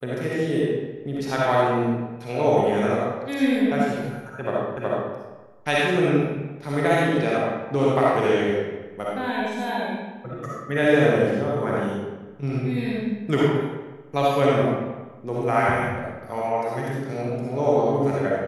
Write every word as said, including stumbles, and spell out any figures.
เป็นประเทศที่มีประชากรทั้งโลกอย่างเงี้ยแล้วแบบอืมภาษีจะแบบจะแบบใครที่มันทำไม่ได้นี่จะแบบโดนปรับไปเลยแบบใช่ใช่ไม่ได้เรื่องเลยคิดว่าประมาณนี้อืมอืมหรือเราควรแบบล้มล้างแบบเอาทำให้ทั้งทั้งโลกเราพูดกัน